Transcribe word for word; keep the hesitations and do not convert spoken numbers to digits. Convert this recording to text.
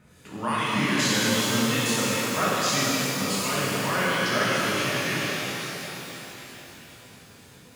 Ronnie Peterson was in the midst of a private season. Let's find him.